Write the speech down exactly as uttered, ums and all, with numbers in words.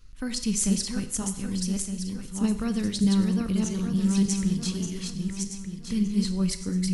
First he says quite softly, "My brothers know it is an easy speech." Then his voice grows